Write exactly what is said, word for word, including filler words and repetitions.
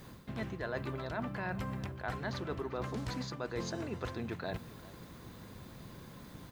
tidak lagi menyeramkan karena sudah berubah fungsi sebagai seni pertunjukan.